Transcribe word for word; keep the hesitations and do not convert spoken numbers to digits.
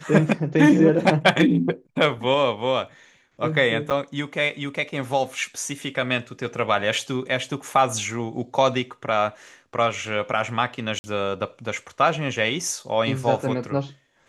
Tem, tem que ser. Boa, boa. Tem que Ok, ser. então, e o que é, e o que é que envolve especificamente o teu trabalho? És tu, és tu que fazes o, o código para, para as, para as máquinas da- da- das portagens, é isso? Ou envolve Exatamente. outro? Nós,